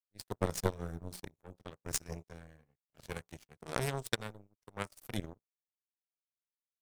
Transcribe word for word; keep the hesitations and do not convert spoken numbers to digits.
listo para hacer la denuncia en contra de la presidenta Cristina Kirchner. Todavía un escenario mucho más frío,